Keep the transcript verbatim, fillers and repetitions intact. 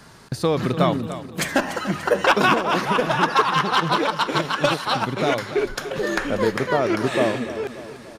Pessoa brutal. Brutal. É bem brutal, é brutal.